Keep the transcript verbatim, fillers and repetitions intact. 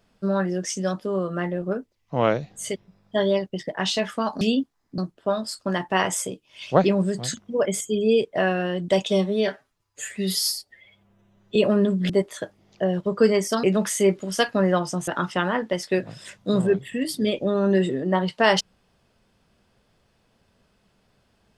les Occidentaux malheureux, Ouais. c'est matériel parce qu'à chaque fois on dit, on pense qu'on n'a pas assez Ouais, et on veut ouais. toujours essayer, heu, d'acquérir plus et on oublie d'être, heu, reconnaissant et donc c'est pour ça qu'on est dans un cercle infernal parce qu'on Ouais, ouais, veut ouais. plus mais on ne n'arrive pas à ch